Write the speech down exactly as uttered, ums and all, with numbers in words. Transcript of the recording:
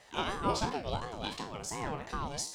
I don't know what I want to say. I want to call this